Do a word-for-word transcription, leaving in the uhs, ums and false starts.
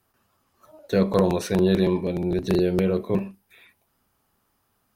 Icyakora Musenyeri Mbonyintege yemera ko